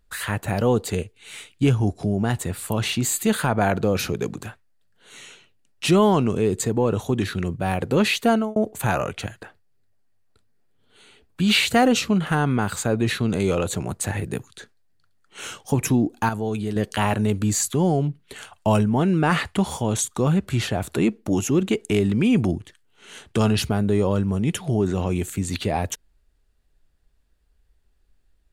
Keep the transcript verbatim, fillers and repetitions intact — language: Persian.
خطرات یه حکومت فاشیستی خبردار شده بودن. جان و اعتبار خودشونو برداشتن و فرار کردن. بیشترشون هم مقصدشون ایالات متحده بود. خب تو اوایل قرن بیستم آلمان مهد و خاستگاه پیشرفت‌های بزرگ علمی بود. دانشمندای آلمانی تو حوزه‌های فیزیک اتم